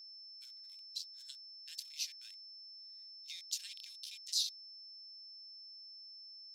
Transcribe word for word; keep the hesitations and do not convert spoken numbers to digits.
That's what you should be. You take your kid to school.